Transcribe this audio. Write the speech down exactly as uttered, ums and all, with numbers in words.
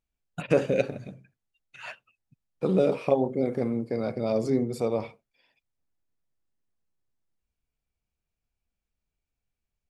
الله يرحمه، كان كان كان كان عظيم بصراحة.